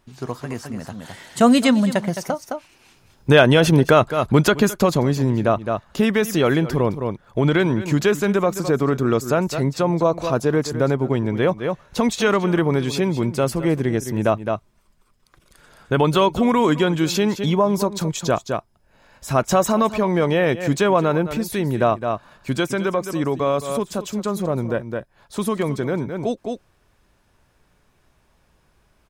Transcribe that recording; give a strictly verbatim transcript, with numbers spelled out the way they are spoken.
드리도록 하겠습니다. 정의진 문자캐스터. 네, 안녕하십니까. 문자캐스터 정의진입니다. 케이비에스 열린 토론. 오늘은 규제 샌드박스 제도를 둘러싼 쟁점과 과제를 진단해보고 있는데요. 청취자 여러분들이 보내주신 문자 소개해드리겠습니다. 네, 먼저 콩으로 의견 주신 이왕석 청취자. 사 차 산업혁명에 규제 완화는 필수입니다. 규제 샌드박스 일 호가 수소차 충전소라는데 수소경제는 꼭 꼭